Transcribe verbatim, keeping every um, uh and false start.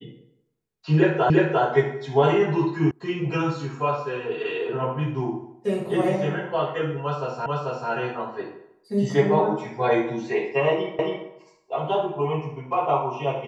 Tu lèves ta, tu lèves ta tête, tu vois rien d'autre que qu'une grande surface euh, remplie d'eau. C'est incroyable. Et tu ne sais même pas à quel moment ça, ça s'arrête en fait. Tu ne sais pas où tu vas et tout. C'est, en cas de problème, tu ne peux pas t'approcher à